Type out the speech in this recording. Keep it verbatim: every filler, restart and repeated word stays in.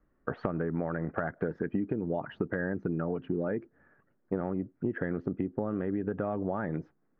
or Sunday morning practice, if you can watch the parents and know what you like, you know, you, you train with some people and maybe the dog whines.